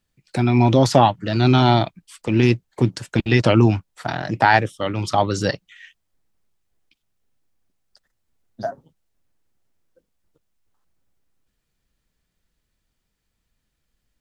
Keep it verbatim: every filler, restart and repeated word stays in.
كان الموضوع صعب لان انا في كليه كنت في كليه علوم، فانت عارف علوم صعبه ازاي.